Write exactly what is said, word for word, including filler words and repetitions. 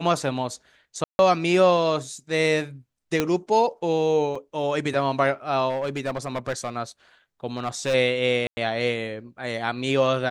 ¿Cómo hacemos? ¿Solo amigos de, de grupo o, o invitamos a, var- a- o invitamos a más personas? Como, no sé, eh, eh, eh, amigos de